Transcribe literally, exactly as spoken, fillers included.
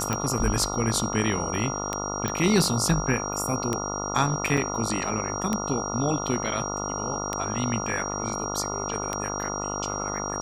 sta cosa delle scuole superiori, perché io sono sempre stato anche così. Allora, intanto molto iperattivo, al limite, a proposito di psicologia della D H D, cioè veramente